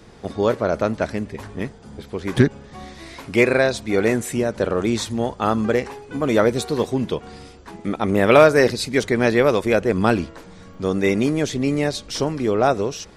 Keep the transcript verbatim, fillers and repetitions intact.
Un jugar para tanta gente, ¿eh? Es posible. Sí. Guerras, violencia, terrorismo, hambre, bueno, y a veces todo junto. Me hablabas de sitios que me has llevado, fíjate, en Mali, donde niños y niñas son violados